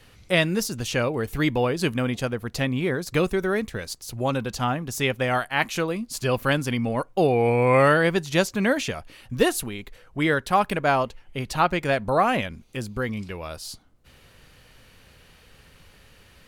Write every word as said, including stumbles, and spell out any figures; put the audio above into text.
And this is the show where three boys who've known each other for ten years go through their interests, one at a time, to see if they are actually still friends anymore, or if it's just inertia. This week, we are talking about a topic that Brian is bringing to us.